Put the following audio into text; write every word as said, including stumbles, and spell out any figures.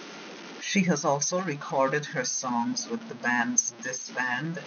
She has also recorded her songs with the bands Disband